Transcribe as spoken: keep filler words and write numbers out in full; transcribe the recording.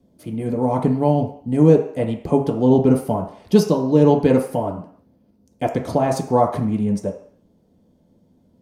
If he knew the rock and roll, knew it, and he poked a little bit of fun, just a little bit of fun, at the classic rock comedians that